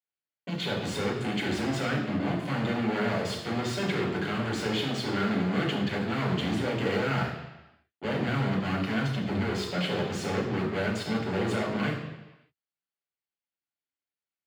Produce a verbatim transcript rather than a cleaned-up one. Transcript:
Each episode features insight you won't find anywhere else from the center of the conversation surrounding emerging technologies like A I. Right now on the podcast, you can hear a special episode where Brad Smith lays out Mike